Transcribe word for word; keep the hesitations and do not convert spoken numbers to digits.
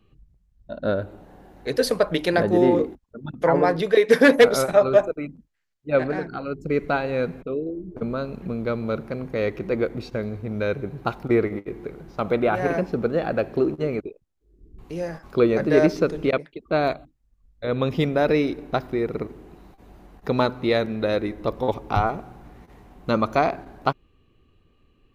Heeh. Itu sempat bikin Nah, aku jadi memang trauma alur juga itu lagu heeh, alur Sahabat. cerita ya bener Heeh. alur ceritanya tuh memang menggambarkan kayak kita gak bisa menghindarin takdir gitu. Sampai di akhir kan Iya, sebenarnya ada clue-nya gitu. iya, Clue-nya itu ada jadi setiap petunjuknya. kita eh, menghindari takdir kematian dari tokoh A, nah maka